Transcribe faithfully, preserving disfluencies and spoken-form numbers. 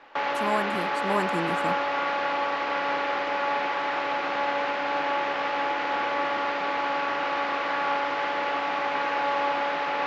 什么问题？什么问题？你说。